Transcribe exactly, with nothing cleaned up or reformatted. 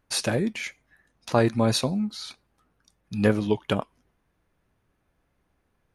stage, played my songs, never looked up.